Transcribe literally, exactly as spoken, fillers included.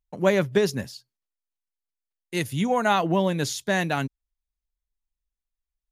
way of business. If you are not willing to spend on